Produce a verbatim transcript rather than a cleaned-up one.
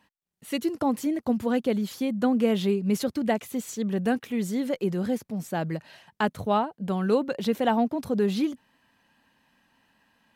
C'est une cantine qu'on pourrait qualifier d'engagée, mais surtout d'accessible, d'inclusive et de responsable. À Troyes, dans l'Aube, j'ai fait la rencontre de Gilles.